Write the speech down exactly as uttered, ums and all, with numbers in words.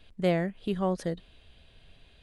There he halted.